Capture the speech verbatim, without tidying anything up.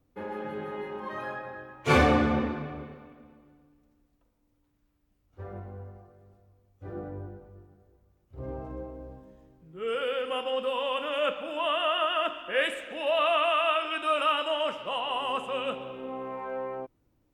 Espoir de la vengeance,